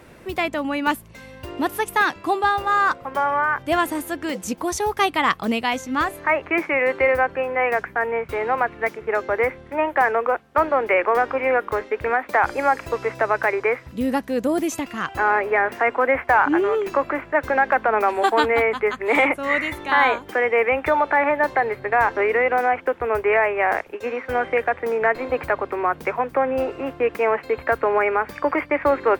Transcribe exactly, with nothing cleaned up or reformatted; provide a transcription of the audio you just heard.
みたいと思います。松崎さん、こんばんは。こんばんは。では早速自己紹介からお願いします。はい、九州ルーテル学院大学さんねん生の松崎ひろ子です。いちねんかんのロンドンで語学留学をしてきました。今帰国したばかりです。留学どうでしたか？あ、いや最高でした。あの帰国したくなかったのがもう本音ですねそうですか。はい、それで勉強も大変だったんですが、いろいろな人との出会いやイギリスの生活に馴染んできたこともあって、本当にいい経験をしてきたと思います。帰国して早々